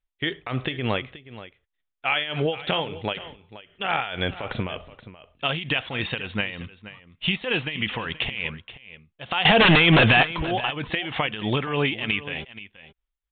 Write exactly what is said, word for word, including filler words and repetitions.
Here, I'm thinking like, I'm thinking like, I am Wolf Tone, like, like, ah, and then fucks him up. Fucks him up. Oh, he definitely said his name. He said his name before he came. If I had a name that cool, I would say before I did literally anything.